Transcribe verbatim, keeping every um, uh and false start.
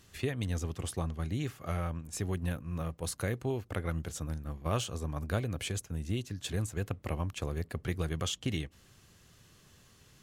Меня зовут Руслан Валиев. Сегодня по скайпу в программе «Персонально ваш» Азамат Галин, общественный деятель, член Совета по правам человека при главе Башкирии.